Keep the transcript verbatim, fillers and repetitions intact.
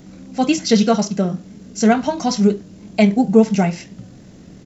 Fortis Surgical Hospital, Serapong Course Road and Woodgrove Drive.